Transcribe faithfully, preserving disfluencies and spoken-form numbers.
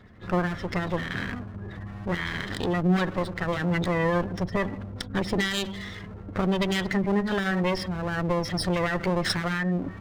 fotográficas, la, la, las muertes que había a mi alrededor. Entonces, al final, cuando tenía las canciones hablaban de eso, hablaban de esa soledad que dejaban